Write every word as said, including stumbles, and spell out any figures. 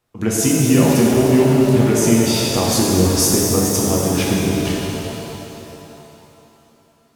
Blessing hier auf dem Podium. Herr Blessing, ich darf Sie über Statements zum heutigen Spiel.